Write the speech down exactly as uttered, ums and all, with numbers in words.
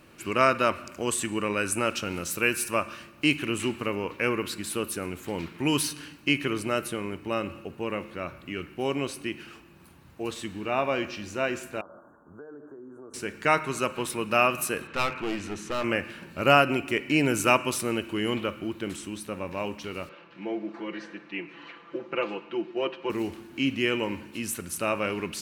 rada osigurala je značajna sredstva i kroz upravo Europski socijalni fond plus i kroz nacionalni plan oporavka i otpornosti, osiguravajući zaista velike iznose kako za poslodavce, tako i za same radnike i nezaposlene koji onda putem sustava vaučera mogu koristiti upravo tu potporu i dijelom iz sredstava Europske